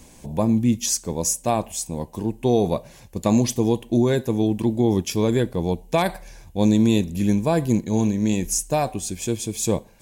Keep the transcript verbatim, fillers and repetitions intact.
бомбического, статусного, крутого, потому что вот у этого, у другого человека вот так, он имеет Геленваген, и он имеет статус, и все-все-все.